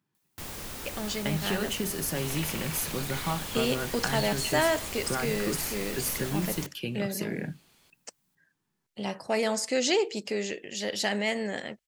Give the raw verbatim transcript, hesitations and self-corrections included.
en général. Et au travers de ça, ce que, ce que, ce que, en fait, le, la croyance que j'ai, puis que je, je, j'amène